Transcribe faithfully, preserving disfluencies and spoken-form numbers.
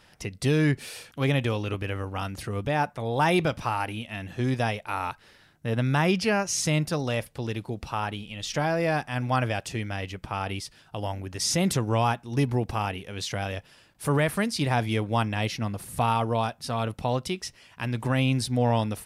to do. We're going to do a little bit of a run through about the Labor Party and who they are. They're the major centre-left political party in Australia and one of our two major parties, along with the centre-right Liberal Party of Australia. For reference, you'd have your One Nation on the far right side of politics and the Greens more on the